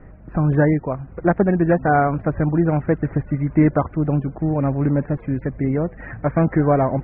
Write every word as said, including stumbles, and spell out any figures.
sans jaillir quoi. La fête d'année déjà ça, ça symbolise en fait les festivités partout, donc du coup on a voulu mettre ça sur cette période afin que voilà on